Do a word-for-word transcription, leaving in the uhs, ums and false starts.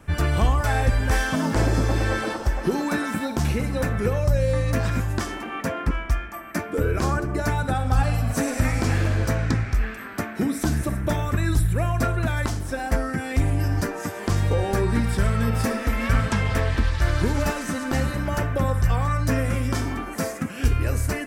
All right now, who is the King of Glory? The Lord God Almighty, who sits upon his throne of light and reigns for eternity, who has a name above all names. Yes,